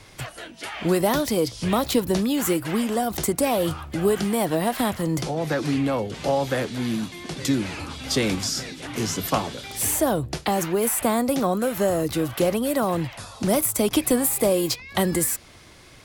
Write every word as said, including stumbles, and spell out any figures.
Without it, much of the music we love today would never have happened. All that we know, all that we do, James is the father. So, as we're standing on the verge of getting it on, let's take it to the stage and discuss